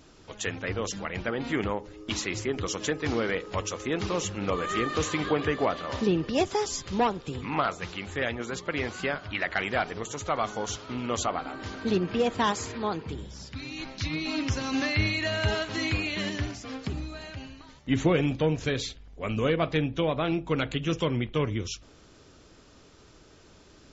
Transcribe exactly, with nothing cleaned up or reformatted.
ochenta y dos cuarenta veintiuno y seiscientos ochenta y nueve ochocientos novecientos cincuenta y cuatro. Limpiezas Monti. Más de quince años de experiencia y la calidad de nuestros trabajos nos avalan. Limpiezas Monti. Y fue entonces cuando Eva tentó a Adán con aquellos dormitorios.